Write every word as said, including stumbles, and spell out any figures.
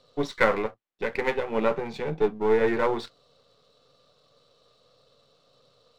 buscarla, ya que me llamó la atención, entonces voy a ir a buscar.